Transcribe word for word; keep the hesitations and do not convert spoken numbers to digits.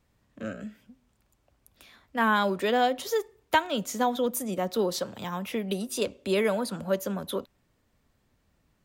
嗯，那我觉得就是当你知道说自己在做什么，然后去理解别人为什么会这么做，